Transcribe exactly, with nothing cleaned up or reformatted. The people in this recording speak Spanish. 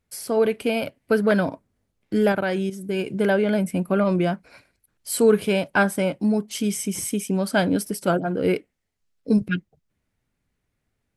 sobre que, pues bueno, la raíz de, de la violencia en Colombia surge hace muchísimos años, te estoy hablando de un par.